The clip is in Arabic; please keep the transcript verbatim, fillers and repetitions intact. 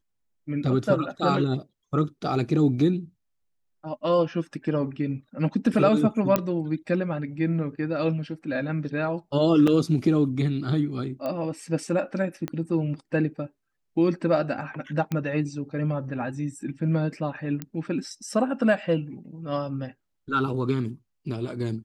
من طب اكتر اتفرجت الافلام ال- على اتفرجت على كيرة والجن؟ اه آه، شفت كيرة والجن. انا كنت في ايه الاول رايك فاكره فيه؟ برضه بيتكلم عن الجن وكده اول ما شفت الاعلان بتاعه. اه، اللي هو اسمه كيرة والجن. ايوه ايوه. اه بس بس لا، طلعت فكرته مختلفة. وقلت بقى ده احمد ده احمد عز وكريم عبد العزيز، الفيلم هيطلع حلو، وفي الصراحة طلع حلو نوعا ما. لا لا، هو جامد. لا لا، جامد.